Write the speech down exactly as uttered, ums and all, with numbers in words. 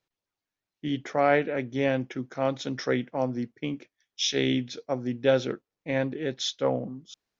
He tried again to concentrate on the pink shades of the desert and its stones.